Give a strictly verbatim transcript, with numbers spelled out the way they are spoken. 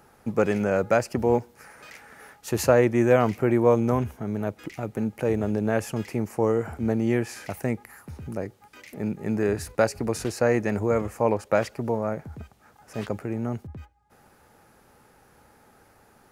But in the basketball society there, I'm pretty well known. I mean, I've, I've been playing on the national team for many years. I think, like, in, in this basketball society and whoever follows basketball, I, I think I'm pretty known.